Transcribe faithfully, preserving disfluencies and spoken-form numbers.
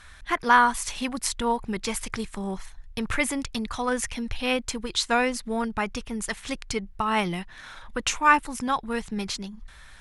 At last he would stalk majestically forth, imprisoned in collars compared to which those worn by Dickens's afflicted Byler were trifles not worth mentioning.